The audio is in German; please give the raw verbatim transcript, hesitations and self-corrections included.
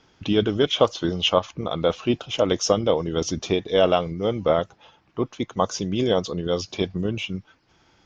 Er studierte Wirtschaftswissenschaften an der Friedrich-Alexander-Universität Erlangen-Nürnberg, Ludwig-Maximilians-Universität München